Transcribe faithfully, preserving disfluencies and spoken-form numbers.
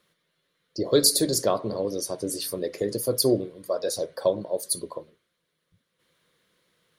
Die Holztür des Gartenhauses hatte sich von der Kälte verzogen und war deshalb kaum aufzubekommen.